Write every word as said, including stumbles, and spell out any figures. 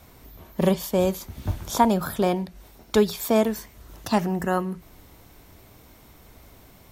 Ruffydd, Llanuwchlyn, Dwyffurf, Cefngrwm.